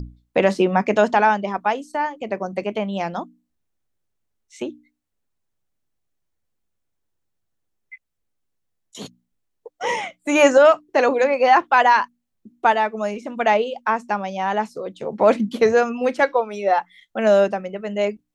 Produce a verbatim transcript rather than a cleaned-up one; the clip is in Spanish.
Pero sí, más que todo está la bandeja paisa, que te conté que tenía, ¿no? Sí. Sí, eso te lo juro que quedas para, para, como dicen por ahí, hasta mañana a las ocho porque eso es mucha comida. Bueno, también depende